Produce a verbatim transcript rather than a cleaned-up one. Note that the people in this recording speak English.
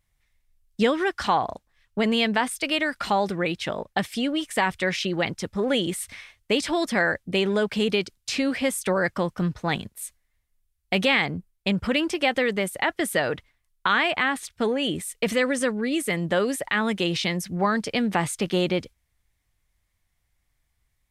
You'll recall, when the investigator called Rachel a few weeks after she went to police, they told her they located two historical complaints. Again, in putting together this episode, I asked police if there was a reason those allegations weren't investigated.